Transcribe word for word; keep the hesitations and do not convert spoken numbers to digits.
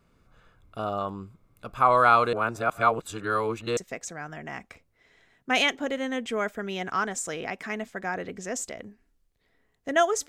Um, a power outage to fix around their neck. My aunt put it in a drawer for me, and honestly, I kind of forgot it existed. The note was